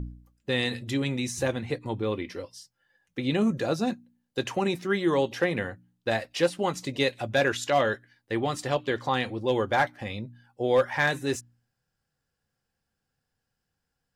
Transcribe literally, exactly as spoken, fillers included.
than doing these seven hip mobility drills. But you know who doesn't? The twenty-three-year-old trainer that just wants to get a better start, they wants to help their client with lower back pain, or has this